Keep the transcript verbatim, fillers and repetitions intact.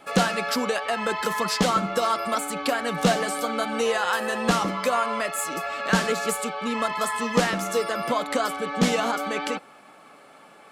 Deine Crew, der Inbegriff von Standard. Massi keine Welle, sondern eher einen Abgang. Metzi, ehrlich, es tut niemand, was du rappst. Seht ein Podcast mit mir, hat mir Klick.